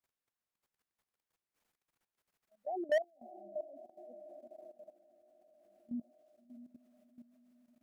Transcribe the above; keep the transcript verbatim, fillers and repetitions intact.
ده